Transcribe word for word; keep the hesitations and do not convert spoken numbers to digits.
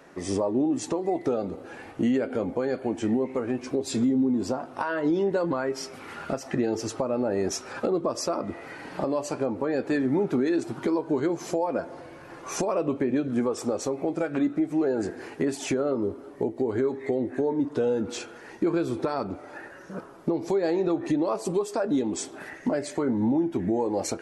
Os alunos estão voltando e a campanha continua para a gente conseguir imunizar ainda mais as crianças paranaenses. Ano passado, a nossa campanha teve muito êxito porque ela ocorreu fora, fora do período de vacinação contra a gripe e influenza. Este ano ocorreu concomitante e o resultado não foi ainda o que nós gostaríamos, mas foi muito boa a nossa campanha.